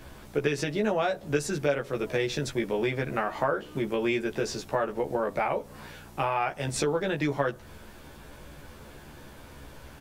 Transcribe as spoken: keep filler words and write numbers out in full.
But they said, you know what, this is better for the patients. We believe it in our heart. We believe that this is part of what we're about. Uh, and so we're going to do hard